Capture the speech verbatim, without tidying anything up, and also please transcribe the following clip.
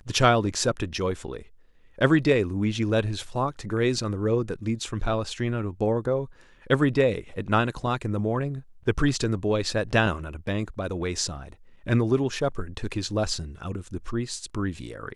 The child accepted joyfully. Every day Luigi led his flock to graze on the road that leads from Palestrina to Borgo. Every day, at nine o'clock in the morning, the priest and the boy sat down on a bank by the wayside, and the little shepherd took his lesson out of the priest's breviary.